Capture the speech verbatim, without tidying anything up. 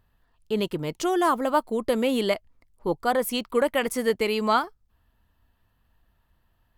இன்னைக்கு மெட்ரோல அவ்வளவா கூட்டமே இல்ல, உட்கார சீட் கூட கிடைச்சது தெரியுமா?